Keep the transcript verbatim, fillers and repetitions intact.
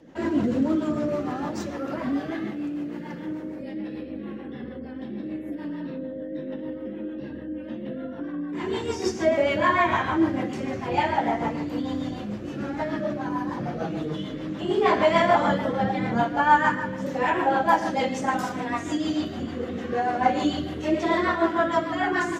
dulu ini suster Bella akan mengerjakan saya pada hari ini. Ini nggak beda loh tugasnya Bapak. Sekarang Bapak sudah bisa makan nasi, tidur juga baik. Rencana kontrol dokter masih